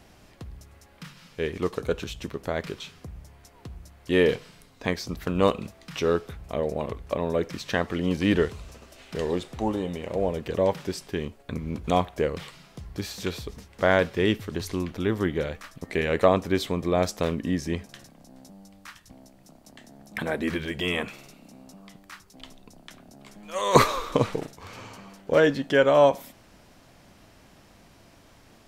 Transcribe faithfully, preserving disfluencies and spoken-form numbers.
Hey, look, I got your stupid package. Yeah, thanks for nothing, jerk. I don't want to, I don't like these trampolines either. They're always bullying me. I want to get off this thing. And knocked out. This is just a bad day for this little delivery guy. Okay, I got onto this one the last time easy. And I did it again. No! Why did you get off?